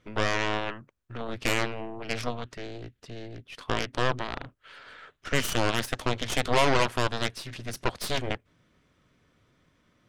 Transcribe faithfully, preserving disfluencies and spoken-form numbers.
bah, le week-end ou les jours où t'es, t'es, tu travailles pas, bah, plus euh, rester tranquille chez toi ou alors faire des activités sportives, mais